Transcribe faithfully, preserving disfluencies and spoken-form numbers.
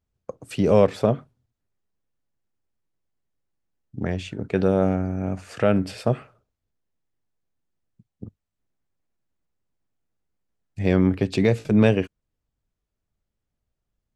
في ار صح؟ ماشي يبقى كده. فرانس صح؟ هي ما كانتش جايه في دماغي.